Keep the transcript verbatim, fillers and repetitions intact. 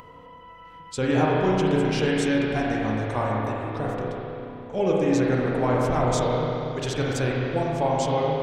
So you have a bunch of different shapes here depending on the kind that you crafted. All of these are going to require flower soil, which is going to take one farm soil,